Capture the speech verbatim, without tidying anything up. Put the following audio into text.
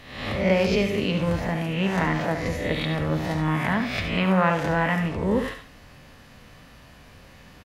దయచేసి ఈ రూల్స్ అనేవి ప్లాన్ ప్రాసెస్ పెట్టిన రూల్స్ అనమాట. మేము వాళ్ళ ద్వారా మీకు